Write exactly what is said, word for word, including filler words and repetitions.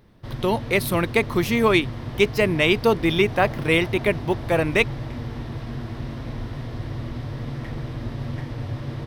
ਤੋਂ ਇਹ ਸੁਣ ਕੇ ਖੁਸ਼ੀ ਹੋਈ ਕਿ ਚੇਨਈ ਤੋਂ ਦਿੱਲੀ ਤੱਕ ਰੇਲ ਟਿਕਟ ਬੁੱਕ ਕਰਨ ਦੇ